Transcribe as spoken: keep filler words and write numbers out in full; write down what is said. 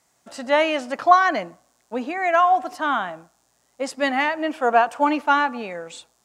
today is declining. We hear it all the time. It's been happening for about twenty-five years.